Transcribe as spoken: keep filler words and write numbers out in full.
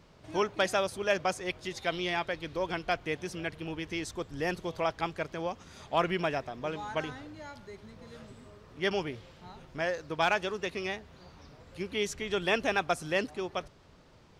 Full पैसा वसूल है। बस एक चीज़ कमी है यहाँ पे कि दो घंटा तैंतीस मिनट की मूवी थी, इसको लेंथ को थोड़ा कम करते हुआ और भी मज़ा आता। बड़ी आप देखने के लिए ये मूवी हाँ? मैं दोबारा ज़रूर देखेंगे, क्योंकि इसकी जो लेंथ है ना, बस लेंथ के ऊपर